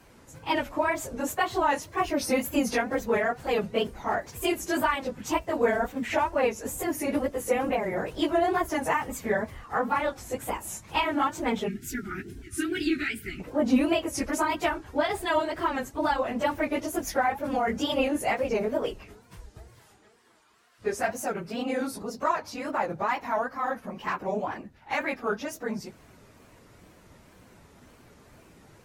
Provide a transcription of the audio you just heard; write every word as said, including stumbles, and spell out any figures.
And of course, the specialized pressure suits these jumpers wear play a big part. Suits designed to protect the wearer from shockwaves associated with the sound barrier, even in less dense atmosphere, are vital to success. And not to mention, survival. So what do you guys think? Would you make a supersonic jump? Let us know in the comments below, and don't forget to subscribe for more D News every day of the week. This episode of D News was brought to you by the Buy Power Card from Capital One. Every purchase brings you